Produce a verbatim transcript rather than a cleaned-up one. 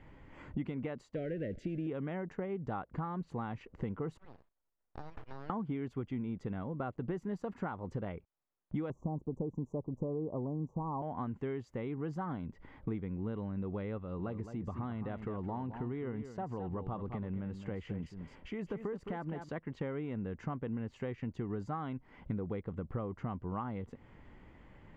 You can get started at tdameritrade.com slash thinkers. Now here's what you need to know about the business of travel today. U S Transportation Secretary Elaine Chao on Thursday resigned, leaving little in the way of a legacy behind after a long career in several Republican administrations. She is the first cabinet secretary in the Trump administration to resign in the wake of the pro-Trump riot.